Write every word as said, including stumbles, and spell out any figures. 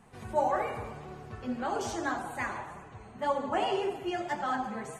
Fourth, emotional self. The way you feel about yourself.